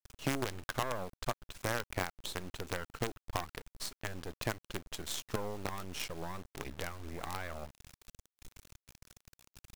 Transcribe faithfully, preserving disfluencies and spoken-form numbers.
Hugh and Carl tucked their caps into their coat pockets and attempted to stroll nonchalantly down the aisle.